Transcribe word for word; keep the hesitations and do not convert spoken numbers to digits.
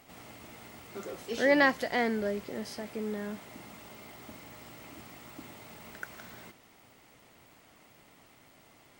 We'll go fishing. We're gonna have to end like in a second now.